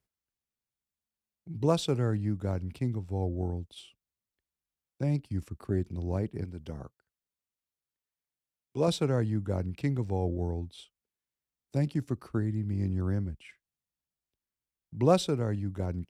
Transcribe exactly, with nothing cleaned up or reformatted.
Blessed are you, God and King of all worlds. Thank you for creating the light and the dark. Blessed are you, God and King of all worlds. Thank you for creating me in your image. Blessed are you, God and